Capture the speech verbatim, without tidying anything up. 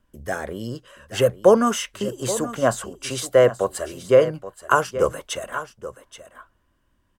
darí, že ponožky i sukňa sú čisté po celý deň až do večera.